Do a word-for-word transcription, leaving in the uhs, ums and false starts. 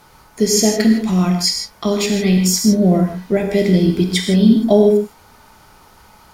The second part alternates more rapidly between all